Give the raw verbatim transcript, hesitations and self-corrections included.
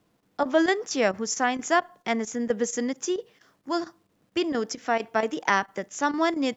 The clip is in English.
A volunteer who signs up and is in the vicinity will be notified by the app that someone needs